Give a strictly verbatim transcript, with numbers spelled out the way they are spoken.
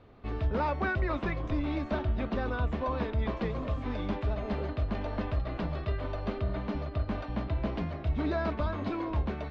Love when music teaser, you can ask for anything sweeter. You hear banjo,